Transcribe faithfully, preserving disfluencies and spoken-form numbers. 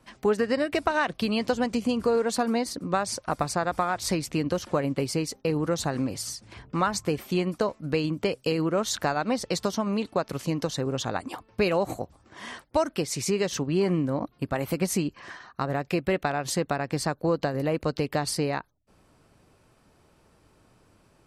Pues de tener que pagar quinientos veinticinco euros al mes, vas a pasar a pagar seiscientos cuarenta y seis euros al mes. Más de ciento veinte euros cada mes. Estos son mil cuatrocientos euros al año. Pero ojo, porque si sigue subiendo, y parece que sí, habrá que prepararse para que esa cuota de la hipoteca sea